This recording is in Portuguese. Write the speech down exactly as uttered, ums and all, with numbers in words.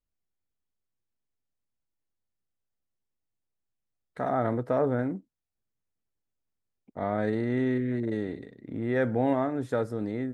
Caramba, tá vendo? Aí, e é bom lá nos Estados Unidos